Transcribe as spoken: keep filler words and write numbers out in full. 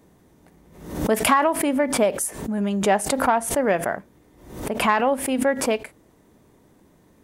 With cattle fever ticks looming just across the river, the cattle fever tick